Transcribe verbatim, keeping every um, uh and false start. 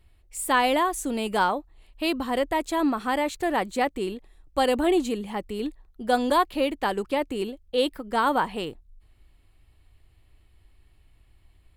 सायळा सुनेगाव हे भारताच्या महाराष्ट्र राज्यातील परभणी जिल्ह्यातील गंगाखेड तालुक्यातील एक गाव आहे.